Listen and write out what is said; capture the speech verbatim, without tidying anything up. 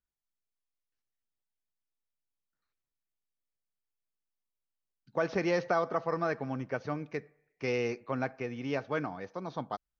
¿Cuál sería esta otra forma de comunicación que, que, con la que dirías, bueno, esto no son palabras?